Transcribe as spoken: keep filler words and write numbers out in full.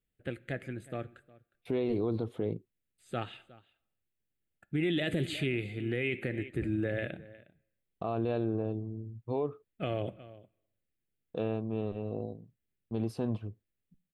قتل كاتلين ستارك. فري، والدر فري. صح. مين اللي قتل شيه اللي هي كانت ال اه اللي هي ال- الهور. اه. آه م... ميليسندري.